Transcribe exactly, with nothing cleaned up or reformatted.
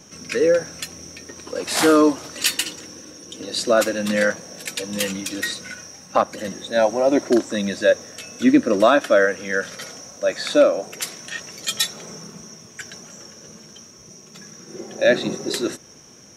there, like so. You just slide that in there, and then you just pop the hinges. Now, one other cool thing is that you can put a live fire in here, like so. Actually, this is a